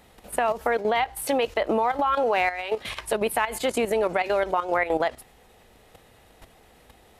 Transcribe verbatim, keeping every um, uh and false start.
So for lips, to make it more long wearing, so besides just using a regular long wearing lip